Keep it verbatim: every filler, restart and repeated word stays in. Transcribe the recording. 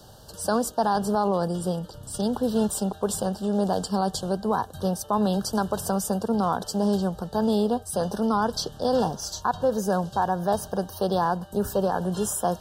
São esperados valores entre cinco e vinte e cinco por cento de umidade relativa do ar, principalmente na porção centro-norte da região pantaneira, centro-norte e leste. A previsão para a véspera do feriado e o feriado de sete